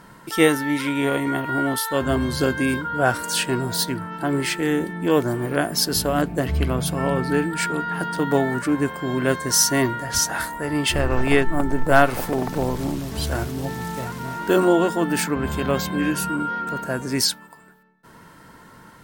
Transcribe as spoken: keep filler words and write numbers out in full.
یکی از ویژگی‌های مرحوم استاد عموزادی وقت شناسی بود. همیشه یادمه رأس ساعت در کلاس‌ها حاضر می‌شد، حتی با وجود کهولت سن در سخت‌ترین شرایط مانند برف و بارون و سرما و گرما به موقع خودش رو به کلاس می‌رسوند تا تدریس بود.